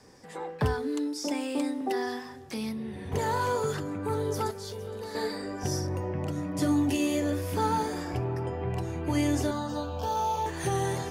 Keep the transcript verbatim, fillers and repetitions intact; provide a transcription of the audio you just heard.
I'm saying nothing. No one's watching us. Don't give a fuck. Wheels on